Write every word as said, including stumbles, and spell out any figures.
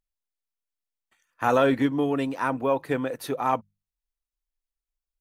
Hello, good morning and welcome to our